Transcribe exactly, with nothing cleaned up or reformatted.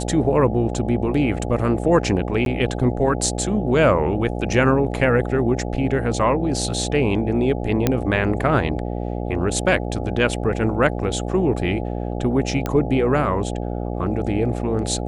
too horrible to be believed, but unfortunately it comports too well with the general character which Peter has always sustained in the opinion of mankind, in respect to the desperate and reckless cruelty to which he could be aroused under the influence